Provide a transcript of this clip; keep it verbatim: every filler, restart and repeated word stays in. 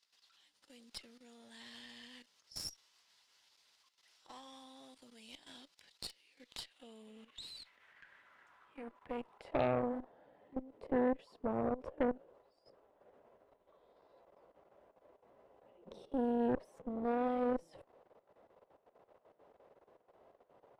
I'm going to relax all the way up to your toes, your big toe into your small toes. Keep nice